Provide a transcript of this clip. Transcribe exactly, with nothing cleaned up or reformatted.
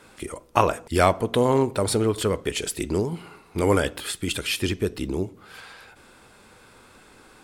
Jo, ale já potom, tam jsem byl třeba pět šest týdnů, no ne, spíš tak čtyři pět týdnů.